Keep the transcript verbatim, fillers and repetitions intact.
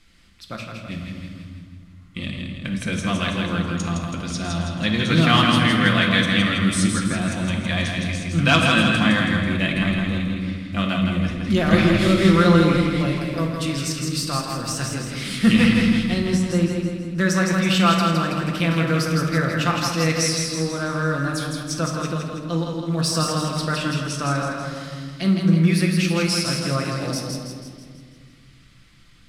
special. Yeah. Yeah, and so it's not like over the top, but it's uh, like there's a no, Sean movie where like guys came over super fast on like guys' faces. But that was an entire movie, that kind of thing. No, no, no. Yeah, it would be really like, oh Jesus, can you stop for a second? Yeah. And just, they, there's like a few shots when like the camera goes through a pair of chopsticks or whatever, and that's stuff like a, a little more subtle expressions of the style. And the music choice, I feel like, is awesome.